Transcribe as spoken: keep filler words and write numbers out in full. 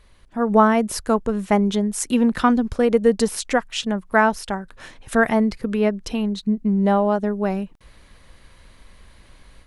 Her wide scope of vengeance even contemplated the destruction of Graustark if her end could be obtained n- no other way.